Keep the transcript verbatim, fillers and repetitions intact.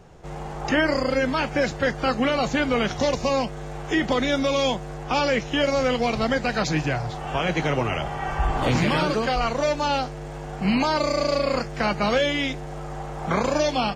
¡Qué remate espectacular haciendo el Escorzo y poniéndolo a la izquierda del guardameta Casillas! Spalletti Carbonara. Marca la Roma, marca Tadei, Roma